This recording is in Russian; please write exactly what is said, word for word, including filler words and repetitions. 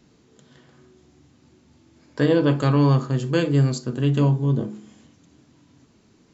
toyota corolla хэтчбэк девяносто третьего года